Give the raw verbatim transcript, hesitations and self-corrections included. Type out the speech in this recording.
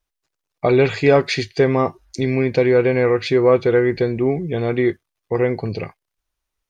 Alergiak sistema immunitarioaren erreakzio bat eragiten du janari horren kontra.